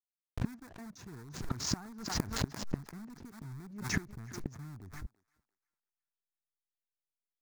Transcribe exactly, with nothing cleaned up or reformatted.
Fever and chills are signs of sepsis and indicate immediate treatment is needed.